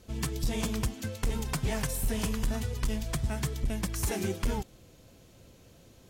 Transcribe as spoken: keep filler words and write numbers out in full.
Say you do.